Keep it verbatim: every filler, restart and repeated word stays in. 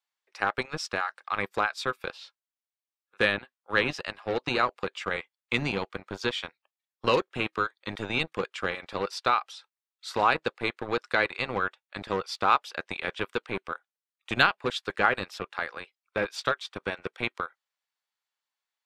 tapping the stack on a flat surface. Then, raise and hold the output tray in the open position. Load paper into the input tray until it stops. Slide the paper width guide inward until it stops at the edge of the paper. Do not push the guide in so tightly that it starts to bend the paper.